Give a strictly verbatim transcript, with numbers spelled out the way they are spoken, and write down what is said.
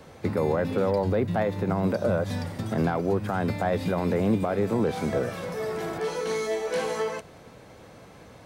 To go after all, they passed it on to us, and now we're trying to pass it on to anybody that'll listen to it.